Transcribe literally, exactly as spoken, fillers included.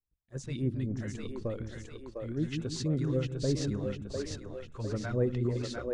As the evening drew to a close, he reached a singular basement called the Valley de